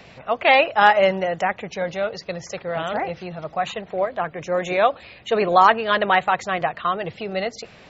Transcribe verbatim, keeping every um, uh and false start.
Okay, uh, and uh, Doctor Giorgio is going to stick around right. if you have a question for Doctor Giorgio. She'll be logging on to my fox nine dot com in a few minutes.